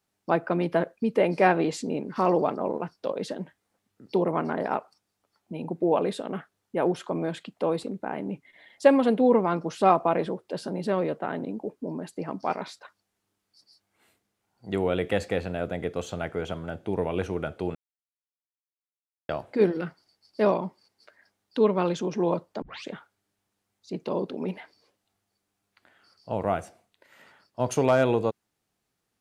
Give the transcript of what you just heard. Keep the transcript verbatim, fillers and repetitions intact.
vaikka mitä, miten kävisi, niin haluan olla toisen turvana ja niin kuin puolisona ja uskon myöskin toisinpäin. Niin semmoisen turvan, kun saa parisuhteessa, niin se on jotain niin kuin mun mielestä ihan parasta. Joo, eli keskeisenä jotenkin tuossa näkyy semmoinen turvallisuuden tunne. Joo. Kyllä, joo. Turvallisuus, luottamus ja sitoutuminen. All right. Onko sulla Ellu